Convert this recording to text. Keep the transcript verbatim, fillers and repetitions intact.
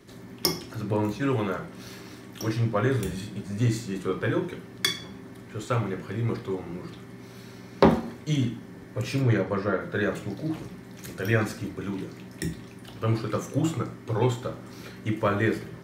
сбалансированная, очень полезная. Здесь, здесь есть вот тарелки, все самое необходимое, что вам нужно. И почему я обожаю итальянскую кухню, итальянские блюда? Потому что это вкусно, просто и полезно.